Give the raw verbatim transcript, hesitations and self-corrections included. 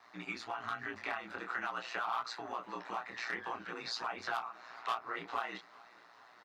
In his one hundredth game for the Cronulla Sharks for what looked like a trip on Billy Slater, but replays